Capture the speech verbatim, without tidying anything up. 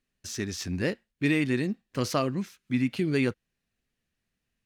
serisinde bireylerin tasarruf, birikim ve yatırım